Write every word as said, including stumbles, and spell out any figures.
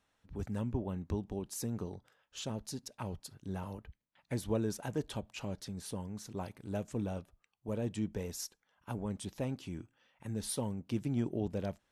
with number one Billboard single Shout It Out Loud, as well as other top charting songs like Love for Love, What I Do Best, I Want to Thank You, and the song Giving You All That I've